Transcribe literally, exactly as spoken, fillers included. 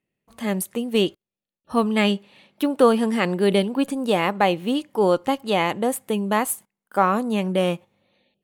Times tiếng Việt. Hôm nay, chúng tôi hân hạnh gửi đến quý thính giả bài viết của tác giả Dustin Bass có nhan đề